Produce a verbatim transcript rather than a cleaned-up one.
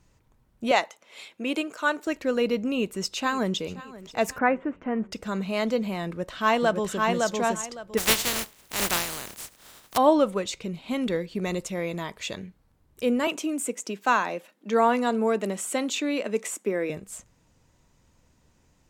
Yet, meeting conflict-related needs is challenging, as crisis tends to come hand-in-hand with high levels of mistrust, division, and violence, all of which can hinder humanitarian action. In nineteen sixty-five, drawing on more than a century of experience,